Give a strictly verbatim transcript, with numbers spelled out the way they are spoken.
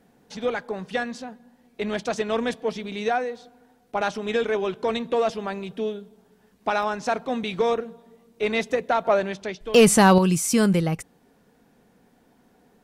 Ha sido la confianza en nuestras enormes posibilidades para asumir el revolcón en toda su magnitud, para avanzar con vigor en esta etapa de nuestra historia. Esa abolición de la